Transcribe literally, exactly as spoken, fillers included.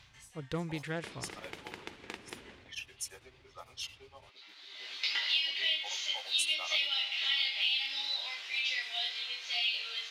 Oh, don't be dreadful. Die spezielle Gesangsstimme und die You could, you could say what kind of animal or creature it was. You could say it was